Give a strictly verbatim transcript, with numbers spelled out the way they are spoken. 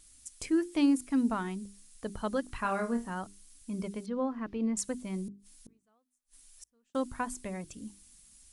Two things combined, the public power without, individual happiness within, results social prosperity.